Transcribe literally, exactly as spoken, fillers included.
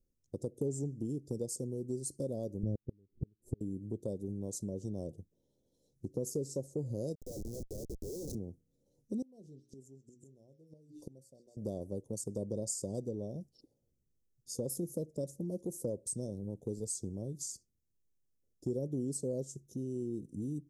Até porque o zumbi tende a ser meio desesperado, né? Pelo que foi botado no nosso imaginário. Então, se ele só for reto, a linha reta mesmo, eu não imagino que o zumbi do nada vai começar a nadar, vai começar a dar abraçada lá. Só se o infectado for Michael Phelps, né? Uma coisa assim, mas... Tirando isso, eu acho que... E